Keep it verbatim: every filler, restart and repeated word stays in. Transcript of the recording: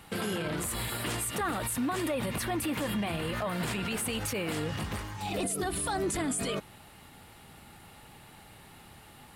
Ears starts Monday the twentieth of May on B B C Two. It's the fantastic